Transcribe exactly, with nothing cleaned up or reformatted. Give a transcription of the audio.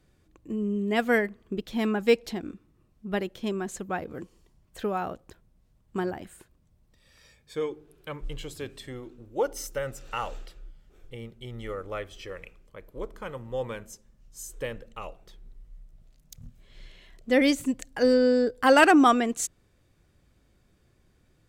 never became a victim, but I became a survivor throughout my life. So I'm interested to what stands out in, in your life's journey? Like what kind of moments stand out? There is a, a lot of moments.